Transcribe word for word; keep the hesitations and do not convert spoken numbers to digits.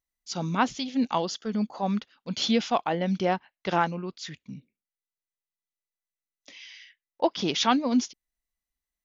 zur massiven Ausbildung kommt und hier vor allem der Granulozyten. Okay, schauen wir uns